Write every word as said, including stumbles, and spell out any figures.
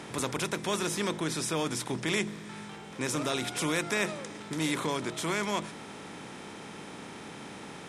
Za početak pozdrav svima koji su se ovdje skupili. Ne znam da li ih čujete, mi ih ovdje čujemo.